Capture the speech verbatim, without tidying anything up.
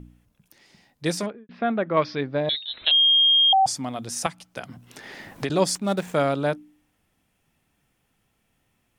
Det som utsända gav sig iväg som man hade sagt den. Det lossnade fölet.